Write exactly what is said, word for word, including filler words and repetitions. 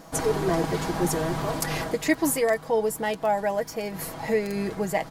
Who made the triple zero call? The triple zero call was made by a relative who was at